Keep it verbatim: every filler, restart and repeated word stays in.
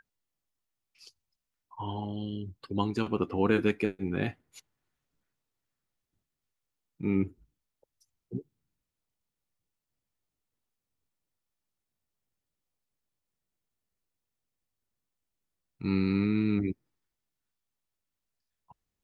어, 도망자보다 더 오래됐겠네. 음, 음,